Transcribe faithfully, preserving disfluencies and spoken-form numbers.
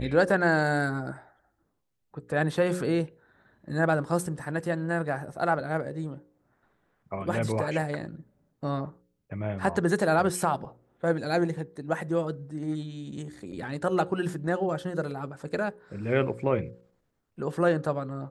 يعني دلوقتي انا كنت يعني شايف ايه، ان انا بعد ما خلصت امتحانات يعني ان انا ارجع العب الالعاب القديمه. اه، الواحد اللعبة اشتاق لها وحشك. يعني. اه. تمام، حتى اه. بالذات الالعاب الصعبه، فاهم؟ الالعاب اللي كانت الواحد يقعد ي- يعني يطلع كل اللي في دماغه عشان يقدر يلعبها، فاكرها؟ اللي هي الاوفلاين. الاوفلاين طبعا.